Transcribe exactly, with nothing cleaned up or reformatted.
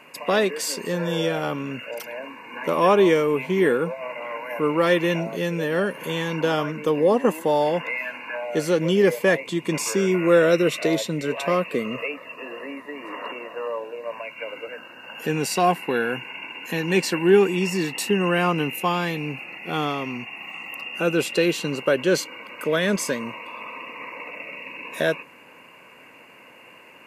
spikes in the um, the audio here were right in in there, and um, the waterfall is a neat effect. You can see where other stations are talking in the software, and it makes it real easy to tune around and find um, other stations by just glancing at